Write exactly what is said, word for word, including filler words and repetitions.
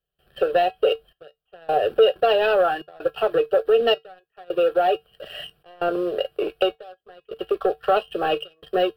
sort of assets that uh, they, they are owned by the public, but when they don't pay their rates, um, it, it does make it difficult for us to make ends meet.